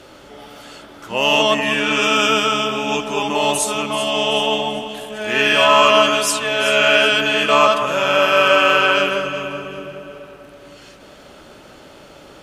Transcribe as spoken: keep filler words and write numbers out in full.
Quand Dieu, au commencement, créa le ciel et la terre,